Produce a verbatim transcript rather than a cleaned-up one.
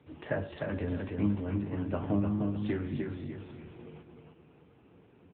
Test against England in the home series.